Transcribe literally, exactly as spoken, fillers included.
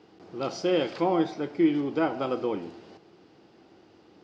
La serre, quand est-ce que tu dardes dans la dogne?